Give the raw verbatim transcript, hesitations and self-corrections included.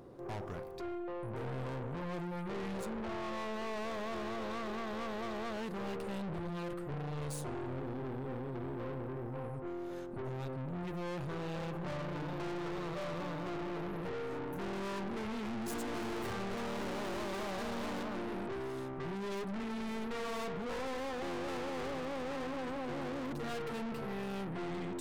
Albrecht. Lord, raise wide, I cannot cross o'er, but neither have I the wings to fly. Build me a boat that can carry